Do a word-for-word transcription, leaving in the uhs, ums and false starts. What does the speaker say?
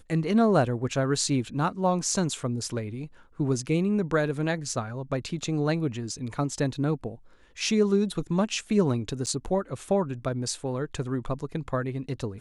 And in a letter which I received not long since from this lady, who was gaining the bread of an exile by teaching languages in Constantinople, she alludes with much feeling to the support afforded by Miss Fuller to the Republican party in Italy.